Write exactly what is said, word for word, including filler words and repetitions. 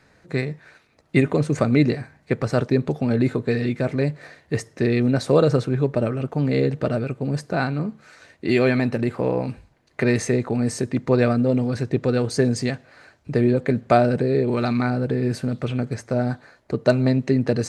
que ir con su familia, que pasar tiempo con el hijo, que dedicarle este, unas horas a su hijo para hablar con él, para ver cómo está, ¿no? Y obviamente el hijo crece con ese tipo de abandono o ese tipo de ausencia, debido a que el padre o la madre es una persona que está totalmente interesada